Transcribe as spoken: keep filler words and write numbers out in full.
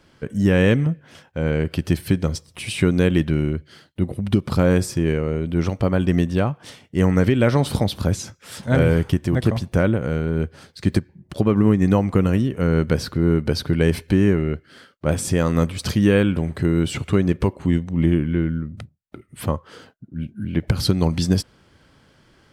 I A M, euh, qui était fait d'institutionnels et de, de groupes de presse et euh, de gens pas mal des médias. Et on avait l'agence France Presse, ah, euh, qui était au d'accord. Capital, euh, ce qui était probablement une énorme connerie, euh, parce que parce que l'A F P, euh, bah, c'est un industriel, donc euh, surtout à une époque où, où les, le, le, enfin, les personnes dans le business